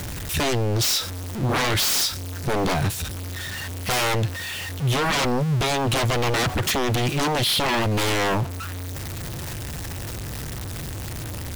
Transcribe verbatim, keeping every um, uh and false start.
things worse than death. And you are being given an opportunity in the here and now